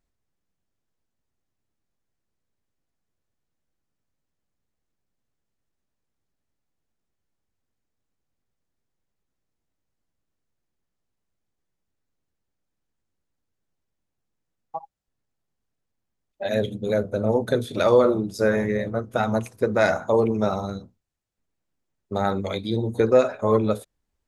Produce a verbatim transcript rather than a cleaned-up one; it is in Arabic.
عارف بجد، انا ممكن في الاول زي ما انت عملت كده احاول مع مع المعيدين وكده، احاول